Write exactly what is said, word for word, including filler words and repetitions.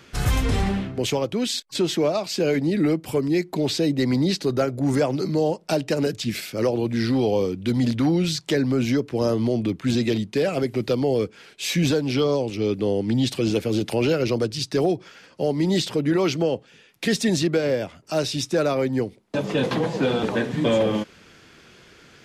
Bonsoir à tous. Ce soir s'est réuni le premier conseil des ministres d'un gouvernement alternatif. À l'ordre du jour deux mille douze, quelles mesures pour un monde plus égalitaire, avec notamment Suzanne Georges dans ministre des Affaires étrangères et Jean-Baptiste Ayrault en ministre du Logement. Christine Sibert a assisté à la réunion. Merci à tous d'être... Euh...